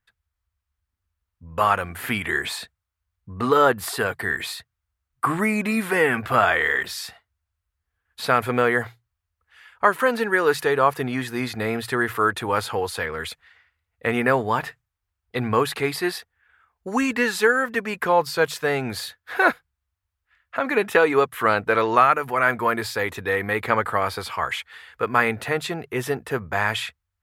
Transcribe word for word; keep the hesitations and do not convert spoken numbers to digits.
Bottom feeders, bloodsuckers, greedy vampires. Sound familiar? Our friends in real estate often use these names to refer to us wholesalers. And you know what? In most cases, we deserve to be called such things. Huh. I'm going to tell you up front that a lot of what I'm going to say today may come across as harsh, but my intention isn't to bash